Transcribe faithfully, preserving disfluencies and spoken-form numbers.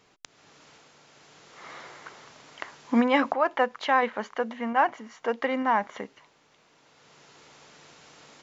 у меня код от чайфа сто двенадцать сто тринадцать